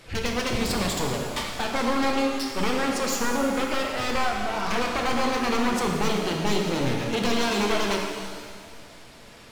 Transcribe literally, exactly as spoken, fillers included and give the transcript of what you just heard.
ফেটে ফেটে কিছু নষ্ট হয়ে যাবে। তারপর ধরুন আমি রেমন্ডসের শোরুম থেকে এটা হাজার টাকা দিয়ে আমাকে রেমন্ডসের বেল্ট বেল্ট নিয়ে নেবে, এটা লিভারের